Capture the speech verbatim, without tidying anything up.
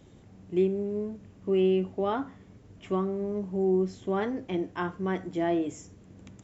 Lim Hwee Hua Chuang Hui Tsuan and Ahmad Jais